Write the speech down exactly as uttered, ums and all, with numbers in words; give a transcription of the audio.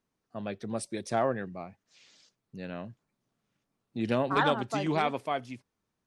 I'm like, there must be a tower nearby. You know, you don't. But no, but do you have a five G